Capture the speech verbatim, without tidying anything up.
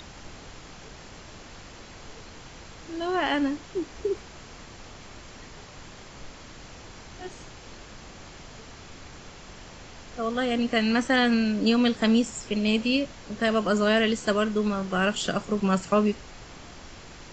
اللي هو انا. بس والله يعني كان مثلا يوم الخميس في النادي، كنت ببقى صغيرة لسه برضو ما بعرفش اخرج مع اصحابي.